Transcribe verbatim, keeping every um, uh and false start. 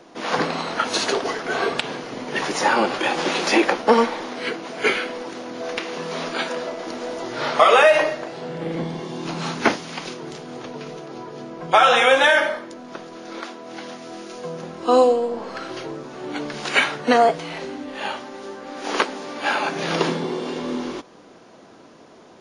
Just don't worry about it. If it's Alan and Beth, we can take him. Uh-huh. Harley? Harley, you in there? Oh. Mallet.